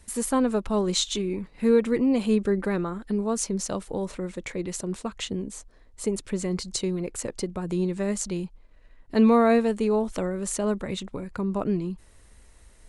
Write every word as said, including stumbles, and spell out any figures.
the son of a Polish Jew who had written a Hebrew grammar and was himself author of a treatise on fluxions, since presented to and accepted by the university, and moreover the author of a celebrated work on botany.